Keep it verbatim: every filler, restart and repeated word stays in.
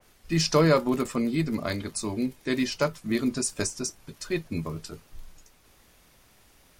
Die Steuer wurde von jedem eingezogen, der die Stadt während des Festes betreten wollte.